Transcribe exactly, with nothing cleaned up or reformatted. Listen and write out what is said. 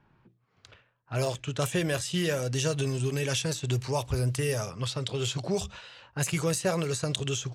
Alors tout à fait, merci euh, déjà de nous donner la chance de pouvoir présenter euh, nos centres de secours. En ce qui concerne le centre de secours,